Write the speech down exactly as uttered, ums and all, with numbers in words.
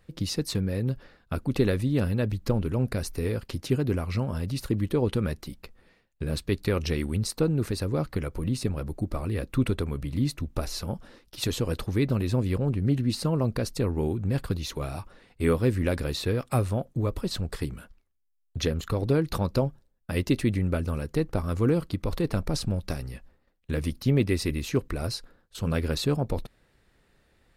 qui, cette semaine, a coûté la vie à un habitant de Lancaster qui tirait de l'argent à un distributeur automatique. L'inspecteur Jay Winston nous fait savoir que la police aimerait beaucoup parler à tout automobiliste ou passant qui se serait trouvé dans les environs du mille huit cents Lancaster Road mercredi soir et aurait vu l'agresseur avant ou après son crime. James Cordell, trente ans, a été tué d'une balle dans la tête par un voleur qui portait un passe-montagne. La victime est décédée sur place, son agresseur emporte